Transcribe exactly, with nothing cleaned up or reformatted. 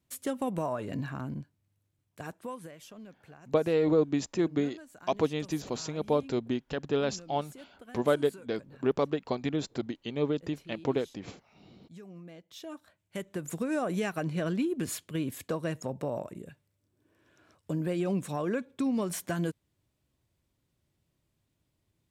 But there will be still be opportunities for Singapore to be capitalized on, provided the Republic continues to be innovative and productive. Jung Metscher hätte früher gern her Liebesbrief darüber borgen. Und wenn Jungfrau Lück damals dann